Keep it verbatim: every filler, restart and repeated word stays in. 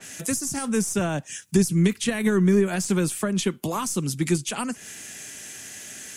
This is how this uh, this Mick Jagger Emilio Estevez friendship blossoms, because Jonathan